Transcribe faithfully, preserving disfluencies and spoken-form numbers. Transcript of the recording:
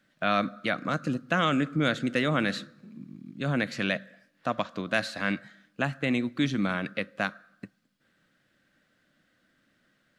Ja mä ajattelin, että tämä on nyt myös, mitä Johannes, Johannekselle tapahtuu tässä. Hän lähtee niin kuin kysymään, että